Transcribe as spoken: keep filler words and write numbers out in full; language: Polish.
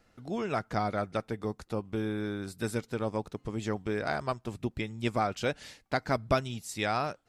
Ogólna kara dla tego, kto by zdezerterował, kto powiedziałby, a ja mam to w dupie, nie walczę. Taka banicja